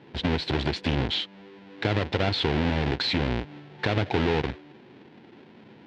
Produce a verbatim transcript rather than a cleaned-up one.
nuestros destinos. Cada trazo una elección, cada color